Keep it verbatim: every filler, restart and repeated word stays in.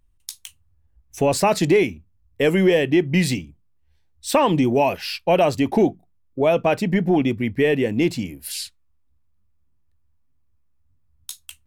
For Saturday, everywhere dey busy. Some dey wash, others dey cook, while party people dey prepare their natives.